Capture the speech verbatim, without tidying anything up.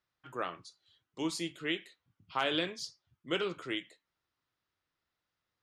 Campgrounds: Boosey Creek, Highlands, Middle Creek.